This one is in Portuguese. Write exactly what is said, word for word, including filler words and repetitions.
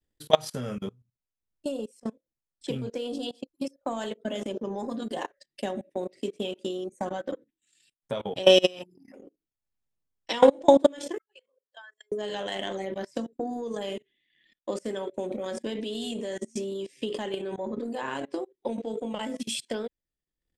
passando. Isso. Tipo, Sim. tem gente que escolhe, por exemplo, o Morro do Gato, que é um ponto que tem aqui em Salvador. Tá bom. É, é um ponto mais tranquilo. Então, às vezes a galera leva seu cooler, ou se não, compram as bebidas e fica ali no Morro do Gato, um pouco mais distante